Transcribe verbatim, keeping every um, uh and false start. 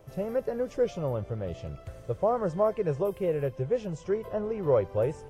entertainment and nutritional information. The Farmers Market is located at Division Street and Leroy Place